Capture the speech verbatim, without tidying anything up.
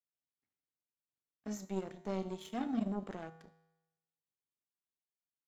Сбер, дай леща моему брату.